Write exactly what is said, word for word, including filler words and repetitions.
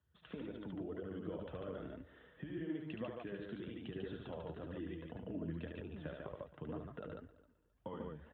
finns på gården över gathörnen. Hur mycket vackrare skulle icke resultatet ha blivit om olyckan inträffat på natten? Oj,